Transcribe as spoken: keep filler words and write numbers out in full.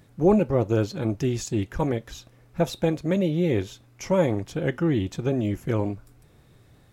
Warner Brothers and D C Comics have spent many years trying to agree to the new film.